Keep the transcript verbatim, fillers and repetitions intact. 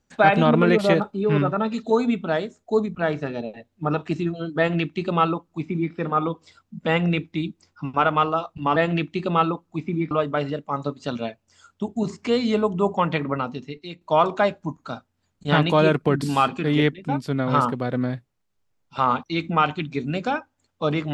आप एक्सपायरी में तो नॉर्मल ये एक होता शेयर। था ये होता हम्म। था ना कि कोई भी प्राइस कोई भी प्राइस अगर है, मतलब किसी भी बैंक निफ्टी का मान लो, किसी भी एक शेयर मान लो, बैंक निफ्टी हमारा मान लो, बैंक निफ्टी का मान लो किसी भी एक आज बाईस हजार पाँच सौ पे चल रहा है, तो उसके ये लोग दो कॉन्ट्रैक्ट बनाते थे, एक कॉल का एक पुट का, हाँ, यानी कि कॉलर पुट्स, मार्केट ये गिरने का। सुना हुआ है हाँ इसके बारे में। हाँ, एक मार्केट गिरने का और एक